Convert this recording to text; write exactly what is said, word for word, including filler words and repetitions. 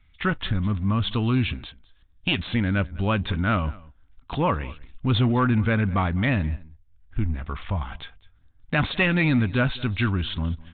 stripped him of most illusions. He had seen enough blood to know glory was a word invented by men who never fought. Now, standing in the dust of Jerusalem,